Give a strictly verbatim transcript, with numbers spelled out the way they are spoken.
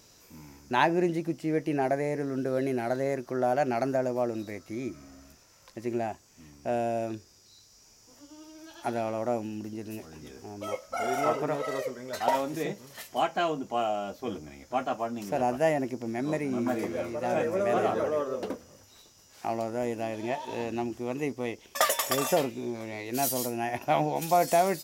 நாகுறிஞ்சி குச்சி வெட்டி நடதேரில் உண்டு பண்ணி நடதேருக்குள்ளால நடந்த அளவாள் உன் பேத்தி வச்சுங்களா. அது அவளோட முடிஞ்சதுங்க. ஆமாம். அப்புறம் அதை வந்து பாட்டா வந்து பா சொல்லுங்க நீங்கள் பாட்டா பாடுனீங்க சார். அதுதான் எனக்கு இப்போ மெமரி இதாக அவ்வளோதான் இதாகுதுங்க. நமக்கு வந்து இப்போ பெருசாக ஒரு என்ன சொல்கிறதுனா ஒன்பது டேப்லெட்